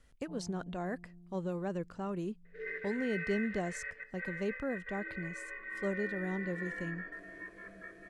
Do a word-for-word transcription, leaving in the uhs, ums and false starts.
It was not dark, although rather cloudy. Only a dim dusk, like a vapor of darkness, floated around everything.